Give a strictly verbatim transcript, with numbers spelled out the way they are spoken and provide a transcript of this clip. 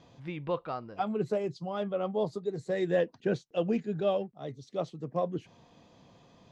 the book on this? I'm going to say it's mine, but I'm also going to say that just a week ago, I discussed with the publisher